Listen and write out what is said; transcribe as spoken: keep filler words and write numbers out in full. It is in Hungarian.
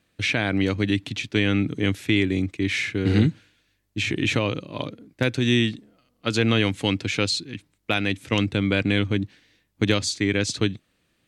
a sármja, hogy egy kicsit olyan, olyan félénk, és, uh-huh. és, és a, a, tehát, hogy így azért nagyon fontos az, pláne egy frontembernél, hogy, hogy azt érezd, hogy